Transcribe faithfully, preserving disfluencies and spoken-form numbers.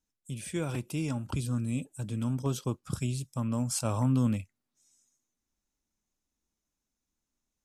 Il fut arrêté et emprisonné à de nombreuses reprises pendant sa randonnée.